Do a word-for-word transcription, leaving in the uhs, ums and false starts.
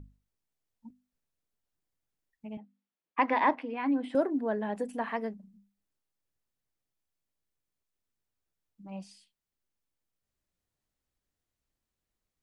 حاجة حاجة أكل يعني وشرب، ولا هتطلع حاجة؟ ماشي.